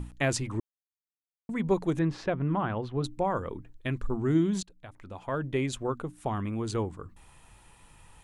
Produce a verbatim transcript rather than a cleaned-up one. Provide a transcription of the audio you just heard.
As he grew, every book within seven miles was borrowed and perused after the hard day's work of farming was over.